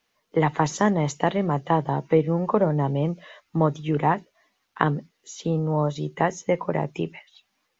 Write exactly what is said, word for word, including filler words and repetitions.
La façana està rematada per un coronament motllurat amb sinuositats decoratives.